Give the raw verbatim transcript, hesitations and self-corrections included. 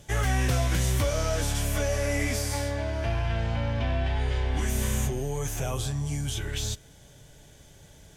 Spirit of its first phase, with four thousand users.